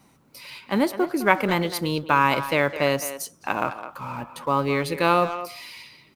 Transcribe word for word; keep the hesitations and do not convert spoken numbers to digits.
And this book was recommended to me by a therapist, oh God, twelve years ago.